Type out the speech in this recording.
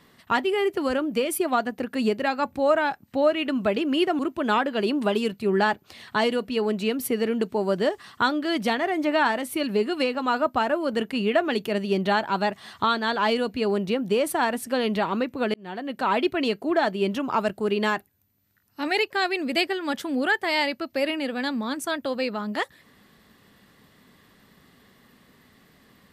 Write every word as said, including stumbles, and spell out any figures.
அதிகரித்து வரும் தேசியவாதத்திற்கு எதிராக போரா போரிடும்படி மீதம் உறுப்பு நாடுகளையும் வலியுறுத்தியுள்ளார். ஐரோப்பிய ஒன்றியம் சிதறுண்டு போவது அங்கு ஜனரஞ்சக அரசியல் வெகு வேகமாக பரவுவதற்கு இடமளிக்கிறது என்றார் அவர். ஆனால் ஐரோப்பிய ஒன்றியம் தேச அரசுகள் என்ற அமைப்புகளின் நலனுக்கு அடிபணியக்கூடாது என்றும் அவர் கூறினார். அமெரிக்காவின் விதைகள் மற்றும் உர தயாரிப்பு பெருநிறுவனம் மான்சான்டோவை வாங்க